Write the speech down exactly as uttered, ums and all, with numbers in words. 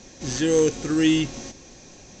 zero three